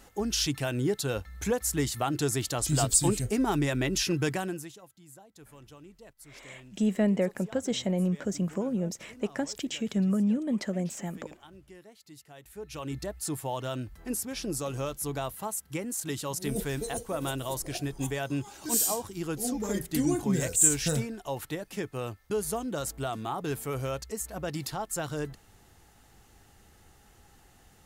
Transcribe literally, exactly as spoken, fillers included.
und schikanierte. Plötzlich wandte sich das Blatt und immer mehr Menschen begannen sich auf die Seite von Johnny Depp zu stellen. Given their composition and imposing volumes, they constitute a monumental ensemble. An Gerechtigkeit für Johnny Depp zu fordern. Inzwischen soll Heard sogar fast gänzlich aus dem Film Aquaman rausgeschnitten werden und auch ihre zukünftigen Projekte stehen auf der Kippe. Besonders blamabel für Heard ist aber die Tatsache,